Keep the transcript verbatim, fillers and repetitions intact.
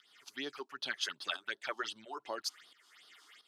Vehicle protection plan that covers more parts